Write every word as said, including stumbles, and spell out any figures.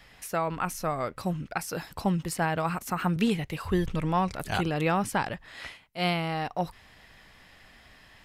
som alltså, kom, alltså kompisar och alltså, han vet att det är skitnormalt att killar ja. gör så här. Eh, och